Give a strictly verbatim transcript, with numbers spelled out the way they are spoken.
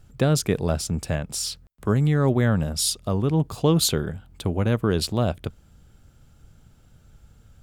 does get less intense. Bring your awareness a little closer to whatever is left.